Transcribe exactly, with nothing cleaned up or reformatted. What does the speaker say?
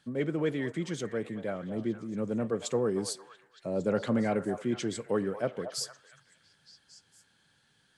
Maybe the way that your features are breaking down, maybe, you know, the number of stories uh, that are coming out of your features or your epics.